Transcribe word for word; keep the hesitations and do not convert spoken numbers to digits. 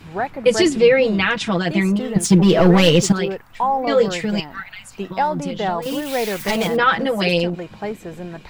It's just very natural that there needs to be a way to like really truly organize people digitally, and not in a way places in the